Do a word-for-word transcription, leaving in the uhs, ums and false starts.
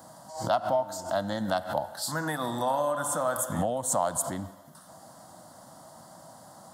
That box and then that box. I'm going to need a lot of side spin. More side spin.